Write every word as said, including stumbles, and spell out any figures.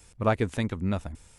but I could think of nothing.